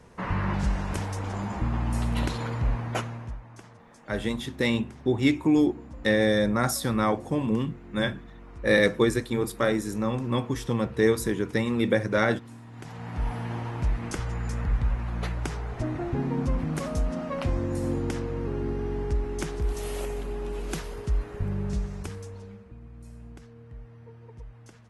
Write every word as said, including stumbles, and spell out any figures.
A gente tem currículo é, nacional comum, né? É, coisa que em outros países não, não costuma ter, ou seja, tem liberdade.